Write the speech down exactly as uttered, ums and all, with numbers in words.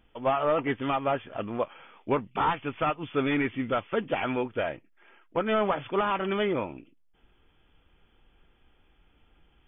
war baasha saad u samaynaysiin baa fajaxa moogtahay war niman wax iskula hadha nimayo